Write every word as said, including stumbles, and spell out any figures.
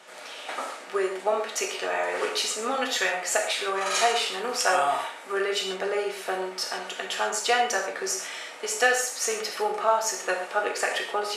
with one particular area, which is monitoring sexual orientation and also ah. religion and belief and, and, and transgender, because this does seem to form part of the public sector equality